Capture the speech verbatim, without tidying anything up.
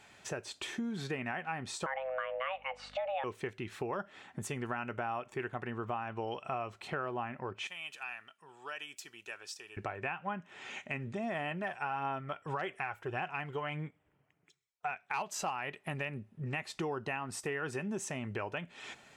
So that's Tuesday night. I am starting my night at Studio fifty-four and seeing the Roundabout Theater Company revival of Caroline or Change. I am ready to be devastated by that one. And then um, right after that, I'm going uh, outside and then next door downstairs in the same building